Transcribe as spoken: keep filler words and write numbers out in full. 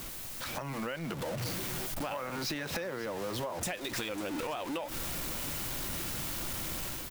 Unrenderable? Well, well, is he ethereal as well? Technically unrenderable. Well, not...